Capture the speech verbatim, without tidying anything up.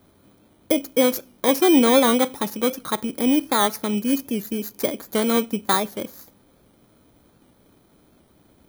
It is also no longer possible to copy any files from these P Cs to external devices.